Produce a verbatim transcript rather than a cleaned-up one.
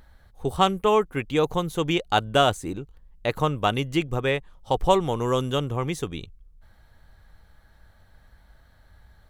সুশান্তৰ তৃতীয়খন ছবি আড্ডা আছিল এখন বাণিজ্যিকভাৱে সফল মনোৰঞ্জনধৰ্মী ছবি।